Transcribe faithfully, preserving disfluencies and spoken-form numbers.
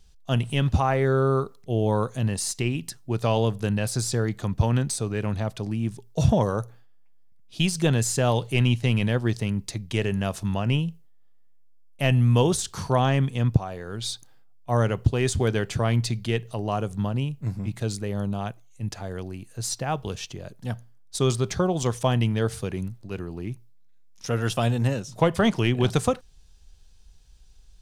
an empire or an estate with all of the necessary components so they don't have to leave, or he's going to sell anything and everything to get enough money. And most crime empires are at a place where they're trying to get a lot of money mm-hmm. because they are not entirely established yet. Yeah. So as the turtles are finding their footing, literally, Shredder's finding his. Quite frankly, yeah. with the foot.